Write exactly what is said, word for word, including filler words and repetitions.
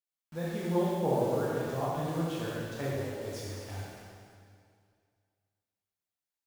Then he rolled forward and dropped into a chair at the table facing the cat.